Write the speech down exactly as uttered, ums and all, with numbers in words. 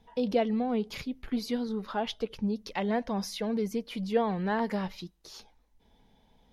Également écrit plusieurs ouvrages techniques à l'intention des étudiants en art graphique.